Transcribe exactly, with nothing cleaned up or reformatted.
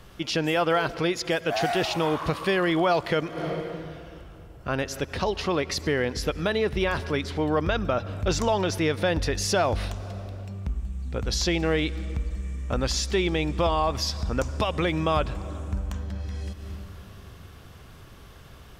Each and the other athletes get the traditional Porphyry welcome, and it's the cultural experience that many of the athletes will remember as long as the event itself. But the scenery and the steaming baths and the bubbling mud